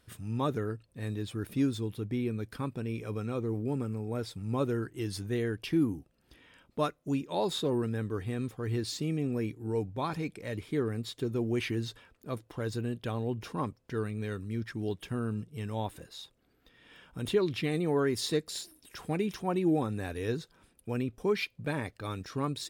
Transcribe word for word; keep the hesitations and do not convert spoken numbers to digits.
mother and his refusal to be in the company of another woman unless mother is there too. But we also remember him for his seemingly robotic adherence to the wishes of President Donald Trump during their mutual term in office. Until January sixth, twenty twenty-one, that is, when he pushed back on Trump's